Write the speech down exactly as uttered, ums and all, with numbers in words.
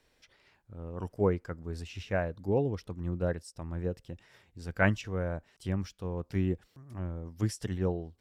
рукой как бы защищает голову, чтобы не удариться там о ветки, и заканчивая тем, что ты э, выстрелил